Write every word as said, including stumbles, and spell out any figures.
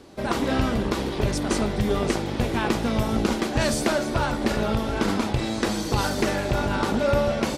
Estas son tíos de cartón. Esto es Barcelona.